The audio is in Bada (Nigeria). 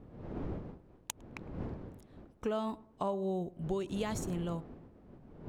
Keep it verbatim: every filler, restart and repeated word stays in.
Klong owo bo iya sin lo.